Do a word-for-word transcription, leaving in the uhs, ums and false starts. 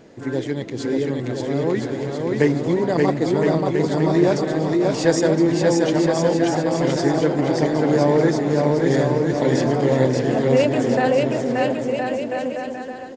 Notificaciones que se dieron que se hoy, veintiuna más que son las más próximos días, y ya se abrió y ya se ha llamado para seguir certificando cuidadores y establecimientos de